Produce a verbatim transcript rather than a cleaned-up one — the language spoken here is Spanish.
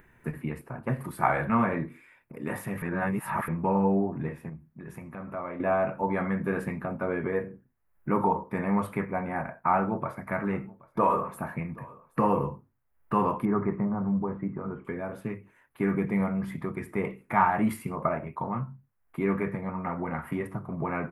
de fiesta. Ya tú sabes, ¿no? El, les Rainbow, les, en- les encanta bailar, obviamente les encanta beber. Loco, tenemos que planear algo para sacarle todo a esta gente, todo, todo. Quiero que tengan un buen sitio donde hospedarse, quiero que tengan un sitio que esté carísimo para que coman, quiero que tengan una buena fiesta con buena